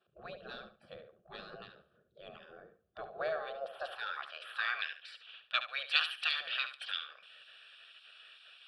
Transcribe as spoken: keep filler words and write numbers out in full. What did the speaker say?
We love to, well enough, you know, but we're in society so much that we just don't have time.